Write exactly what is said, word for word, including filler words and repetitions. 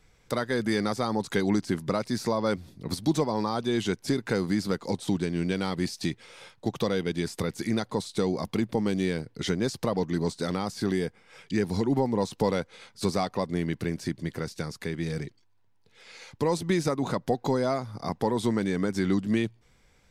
tragédie na Zámockej ulici v Bratislave vzbudzoval nádej, že cirkev vyzve k odsúdeniu nenávisti, ku ktorej vedie stret s inakosťou a pripomenie, že nespravodlivosť a násilie je v hrubom rozpore so základnými princípmi kresťanskej viery. Prosby za ducha pokoja a porozumenie medzi ľuďmi